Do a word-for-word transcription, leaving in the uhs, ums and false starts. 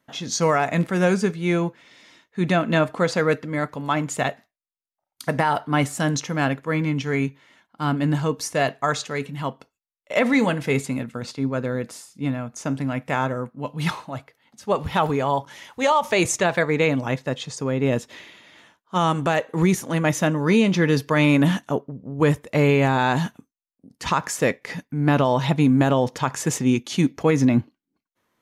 Zora. And for those of you who don't know, of course, I wrote The Miracle Mindset about my son's traumatic brain injury um, in the hopes that our story can help everyone facing adversity, whether it's, you know, something like that or what we all like. It's what how we all we all face stuff every day in life. That's just the way it is. Um, but recently, my son re-injured his brain uh, with a uh, toxic metal, heavy metal toxicity, acute poisoning.